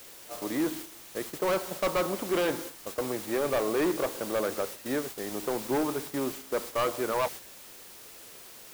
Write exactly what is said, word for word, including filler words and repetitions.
por isso, é que tem uma responsabilidade muito grande. Nós estamos enviando a lei para a Assembleia Legislativa, e não tenho dúvida que os deputados irão